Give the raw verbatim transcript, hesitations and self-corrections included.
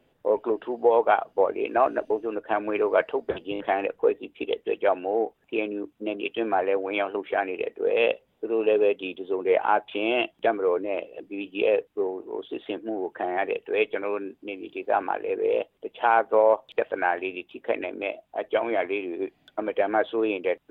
ဟိုကလုထူဘောကပေါ်လေနော်ဘုံစုနှခမ်းမွေးတို့ကထုတ်ပြန်ခြင်းခံတဲ့ဖွဲ့စည်းဖြစ်တဲ့အတွက်ကြောင့်မို့ K N U နဲ့ဒီအတွင်းမှာလည်းဝင်ရောက်လှုပ်ရှားနေတဲ့အတွက်သူတို့လည်းပဲဒီတစုံတဲ့အားဖြင့်တပ်မတော်နဲ့ B G F ဟိုစစ်စင်မှုကိုခံရတဲ့အတွက်ကျွန်တော်တို့နေဒီဒေသမှာလည်းပဲတခြားသောပြဿနာလေးတွေထိခိုက်နိုင်မဲ့အကြောင်းအရာလေးတွေအမတန်မှစိုးရင်တဲ့